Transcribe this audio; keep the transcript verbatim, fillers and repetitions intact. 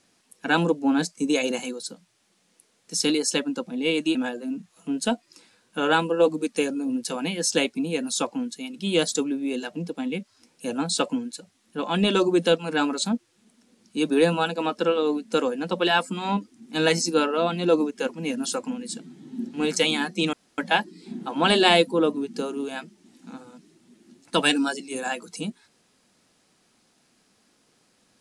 राम्रो बोनस दिँदै आइरहेको छ। त्यसैले यसलाई पनि तपाईले यदि हेर्दै हुनुहुन्छ र राम्रो लघु वित्त हेर्नु हुनुहुन्छ भने यसलाई पनि हेर्न सक्नुहुन्छ, यानी कि एसडब्ल्युबीएल लाई पनि तपाईले हेर्न सक्नुहुन्छ। र अन्य लघु वित्तहरु पनि राम्रो छन्। यो भिडियोमा भनेको मात्र लघु वित्त होइन, तपाईले आफ्नो एनालाइसिस गरेर अन्य लघु वित्तहरु पनि हेर्न सक्नुहुनेछ। मैले चाहिँ यहाँ तीनवटा मलाई लागेको लघु वित्तहरु यहाँ तपाईहरुमाझ लिएर आएको थिएँ।